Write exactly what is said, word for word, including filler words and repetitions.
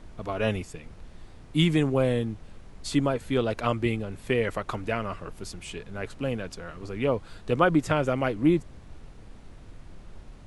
about anything, even when she might feel like I'm being unfair if I come down on her for some shit. And I explained that to her. I was like, yo, there might be times I might read